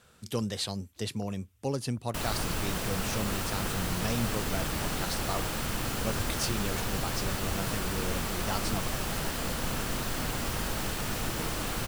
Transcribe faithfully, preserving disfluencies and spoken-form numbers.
done this on this morning bulletin podcast. It's been done so many times on the main Blood Red podcast about whether Coutinho's coming back to Liverpool. I don't think we're, that's not